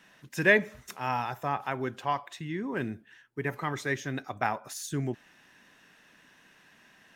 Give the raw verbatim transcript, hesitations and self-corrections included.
Today, uh, I thought I would talk to you and we'd have a conversation about assumable